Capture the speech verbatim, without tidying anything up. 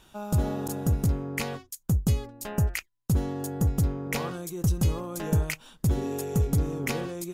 Wanna get to know ya, baby, really get